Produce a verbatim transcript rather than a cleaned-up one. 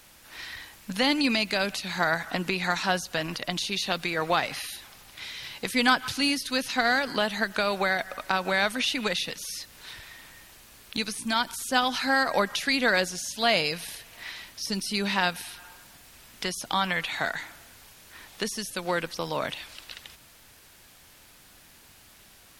Then you may go to her and be her husband, and she shall be your wife. If you're not pleased with her, let her go where, uh, wherever she wishes. You must not sell her or treat her as a slave, since you have dishonored her. This is the word of the Lord.